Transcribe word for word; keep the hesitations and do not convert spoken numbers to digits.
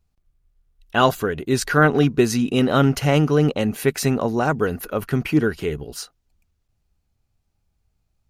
Alfred is currently busy in untangling and fixing a labyrinth of computer cables.